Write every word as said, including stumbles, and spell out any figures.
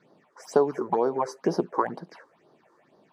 So the boy was disappointed.